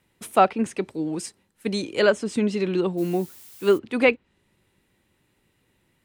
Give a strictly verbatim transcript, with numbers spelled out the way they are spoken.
fucking skal bruges. Fordi ellers så synes jeg, det lyder homo. Du ved, du kan ikke